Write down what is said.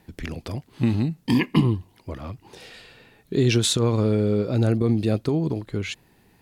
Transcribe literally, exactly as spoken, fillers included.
depuis longtemps. Mmh. Voilà. Et je sors euh, un album bientôt, donc euh, je